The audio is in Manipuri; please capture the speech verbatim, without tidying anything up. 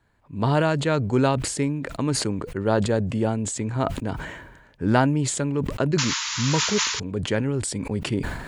ꯃꯍꯥꯔꯥꯖꯥ ꯒꯨꯂꯥꯕ ꯁꯤꯡꯍ ꯑꯃꯁꯨꯡ ꯔꯥꯖꯥ ꯙ꯭ꯌꯥꯟ ꯁꯤꯡꯍꯅ ꯂꯥꯟꯃꯤ ꯁꯪꯂꯨꯞ ꯑꯗꯨꯒꯤ ꯃꯀꯣꯛ ꯊꯣꯡꯕ ꯖꯦꯅꯔꯦꯜꯁꯤꯡ ꯑꯣꯏꯈꯤ꯫